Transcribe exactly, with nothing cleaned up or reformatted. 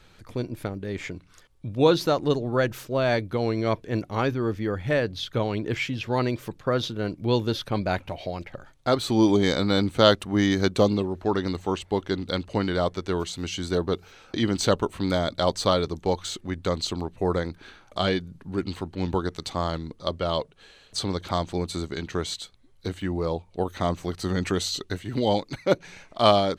the Clinton Foundation. Was that little red flag going up in either of your heads going, if she's running for president, will this come back to haunt her? Absolutely. And in fact, we had done the reporting in the first book and, and pointed out that there were some issues there. But even separate from that, outside of the books, we'd done some reporting. I'd written for Bloomberg at the time about some of the confluences of interest, if you will, or conflicts of interest, if you won't, uh,